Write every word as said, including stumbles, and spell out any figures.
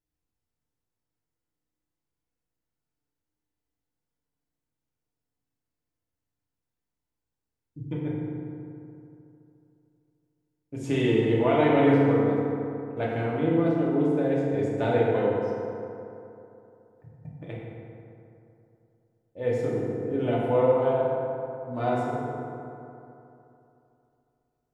Sí, igual hay varias formas. La que a mí más me gusta es está de huevos. Es la forma más